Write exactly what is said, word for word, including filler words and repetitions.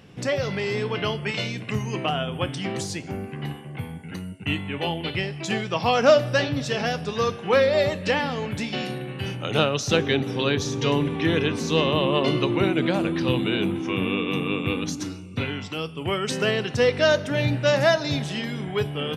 Tell me, well, don't be fooled by what you see. If you want to get to the heart of things, you have to look way down deep. Now second place, don't get it, son. The winner gotta come in first. There's nothing worse than to take a drink that leaves you with a